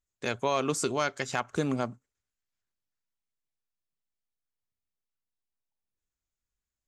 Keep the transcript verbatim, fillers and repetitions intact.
แต่ก็รู้สึกว่ากระชับขึ้นครับ